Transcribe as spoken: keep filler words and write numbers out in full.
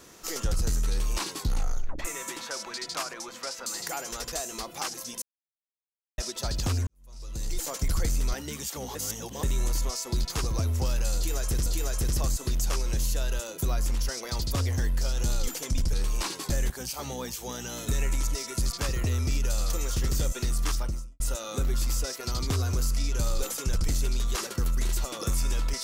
Kendrick has a good hand. Uh, Pin that bitch up with it, thought it was wrestling. Got in my pad in my pockets, be which I Tony fumbling. He talking crazy, my niggas gon' hustle. He want smart, so we pull up like what up. He like to, he like to talk, so we told him to shut up. Feel like some drink while I'm fucking her cut up. You can't be good hand. Better cause I'm always one up. None of these niggas is better than me though. Pulling strings up in this bitch like it's tough. Love it, she sucking on me like mosquito. Latina pitching me, yeah, like a free toe. Latina pitch